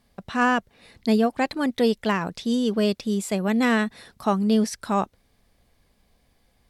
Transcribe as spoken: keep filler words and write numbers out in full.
ภาพนายกรัฐมนตรีกล่าวที่เวทีเสวนาของ News Corp